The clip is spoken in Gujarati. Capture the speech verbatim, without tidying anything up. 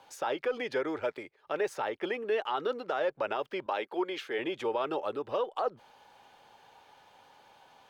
સાયકલની જરૂર હતી અને સાયકલિંગને આનંદદાયક બનાવતી બાઇકોની શ્રેણી જોવાનો અનુભવ અદ્ભુત